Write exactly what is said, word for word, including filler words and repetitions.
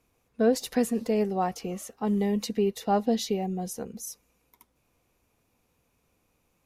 Most present-day Lawatis are known to be Twelver Shia Muslims.